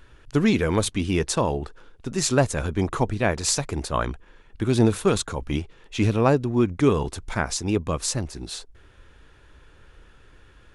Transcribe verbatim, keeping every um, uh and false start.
The reader must be here told that this letter had been copied out a second time, because in the first copy she had allowed the word girl to pass in the above sentence.